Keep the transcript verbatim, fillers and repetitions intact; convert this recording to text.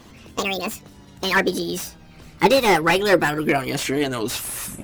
and arenas, and R B Gs. I did a regular Battleground yesterday, and it was f